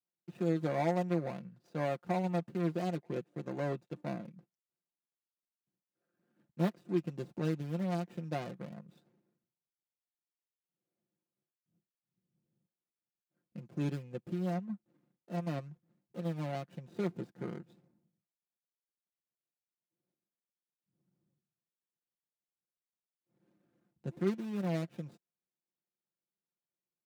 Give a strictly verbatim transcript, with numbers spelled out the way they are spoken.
ratios are all under one, so our column appears adequate for the loads defined. Next, we can display the interaction diagrams, including the P M, M M, and interaction surface curves. The three D interaction